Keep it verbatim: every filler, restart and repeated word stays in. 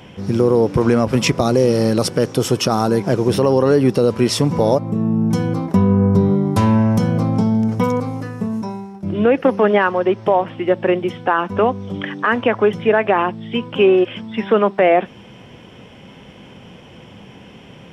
Il loro problema principale è l'aspetto sociale. Ecco, questo lavoro li aiuta ad aprirsi un po'. Noi proponiamo dei posti di apprendistato anche a questi ragazzi che si sono persi